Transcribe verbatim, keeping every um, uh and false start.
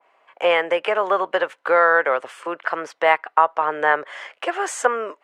and they get a little bit of GERD or the food comes back up on them, give us some